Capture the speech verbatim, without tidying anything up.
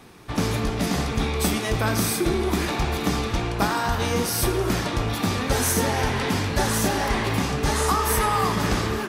Tu n'es pas sourd, Paris est sourd. La scène, la scène, ensemble.